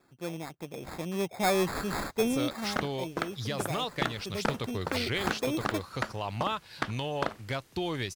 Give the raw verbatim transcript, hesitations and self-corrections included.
Что я знал, конечно, что такое гжель, что такое хохлома, но готовясь